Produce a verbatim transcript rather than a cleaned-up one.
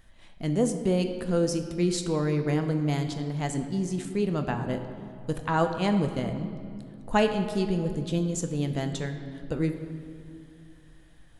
And this big, cozy, three-story rambling mansion has an easy freedom about it, without and within, quite in keeping with the genius of the inventor, but re